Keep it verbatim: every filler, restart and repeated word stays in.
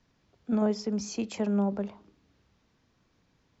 нойз эм си чернобыль